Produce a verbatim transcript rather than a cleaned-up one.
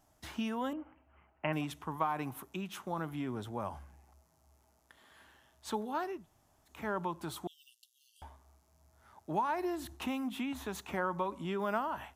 healing, and he's providing for each one of you as well. So why did he care about this world? Why does King Jesus care about you and I?